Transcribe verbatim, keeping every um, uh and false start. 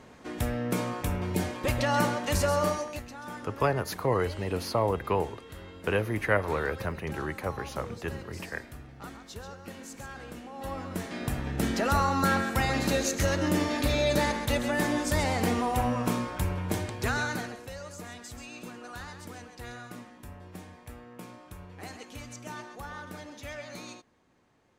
The planet's core is made of solid gold, but every traveler attempting to recover some didn't return. Till all my friends just couldn't hear that difference anymore. Don and Phil sang sweet when the lights went down, and the kids got wild when Jerry